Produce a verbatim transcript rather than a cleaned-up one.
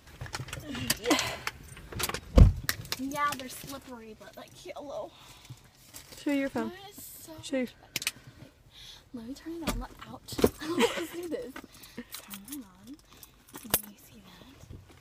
Yeah. Yeah, they're slippery, but like yellow. Show your phone. So Show. Let me turn it on. Let out. Let's do this. Turn it on. Can you see that?